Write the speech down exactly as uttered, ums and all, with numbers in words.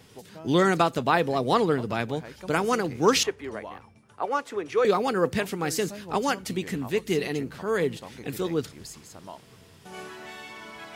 learn about the Bible. I want to learn the Bible, but I want to worship you right now. I want to enjoy you. I want to repent from my sins. I want to be convicted and encouraged and filled with